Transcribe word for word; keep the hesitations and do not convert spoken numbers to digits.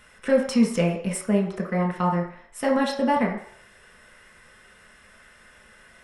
"Prove Tuesday!" exclaimed the grandfather. "So much the better."